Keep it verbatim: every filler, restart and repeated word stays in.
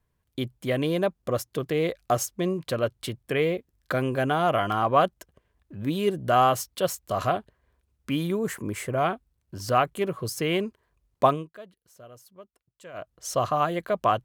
इत्यनेन प्रस्तुते अस्मिन् चलच्चित्रे कङ्गना रणावत्, वीर् दास् च स्तः, पीयूष् मिश्रा, ज़ाकिर् हुसेन्, पङ्कज् सरस्वत् च सहायकपात्रेषु